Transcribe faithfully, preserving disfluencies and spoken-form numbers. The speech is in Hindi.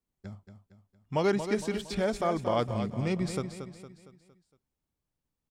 मगर इसके सिर्फ छह साल बाद ही उन्हें भी सत